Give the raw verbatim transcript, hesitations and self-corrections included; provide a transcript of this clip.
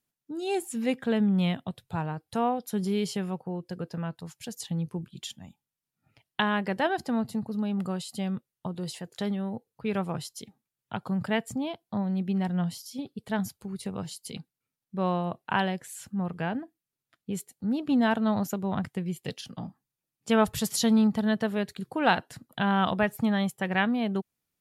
niezwykle mnie odpala to, co dzieje się wokół tego tematu w przestrzeni publicznej. A gadamy w tym odcinku z moim gościem o doświadczeniu queerowości, a konkretnie o niebinarności i transpłciowości, bo Alex Morgan jest niebinarną osobą aktywistyczną. Działa w przestrzeni internetowej od kilku lat, a obecnie na Instagramie edukuje